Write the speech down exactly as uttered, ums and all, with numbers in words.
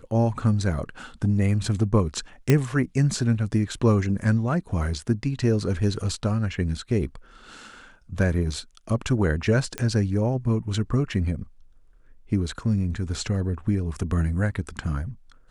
all comes out, the names of the boats, every incident of the explosion, and likewise the details of his astonishing escape. That is, up to where, just as a yawl boat was approaching him, he was clinging to the starboard wheel of the burning wreck at the time,